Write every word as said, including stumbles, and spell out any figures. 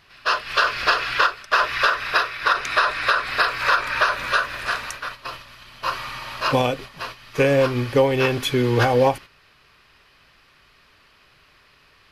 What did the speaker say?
But then going into how often